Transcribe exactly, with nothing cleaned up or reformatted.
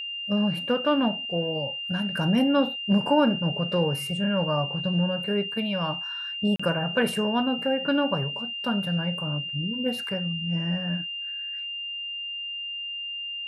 うん、人とのこう、何、画面の向こうのことを知るのが子供の教育にはいいから、やっぱり昭和の教育の方が良かったんじゃないかなと思うんですけどね。